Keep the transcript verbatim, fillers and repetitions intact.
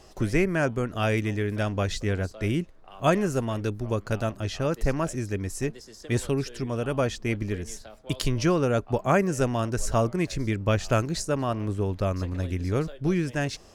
Kuzey Melbourne ailelerinden başlayarak değil, aynı zamanda bu vakadan aşağı temas izlemesi ve soruşturmalara başlayabiliriz. İkinci olarak bu aynı zamanda salgın için bir başlangıç zamanımız olduğu anlamına geliyor. Bu yüzden